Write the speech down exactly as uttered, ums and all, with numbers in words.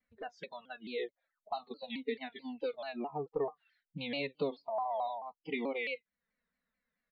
a seconda di quanto sono impegnato in un giorno o nell'altro, mi metto, sto tre ore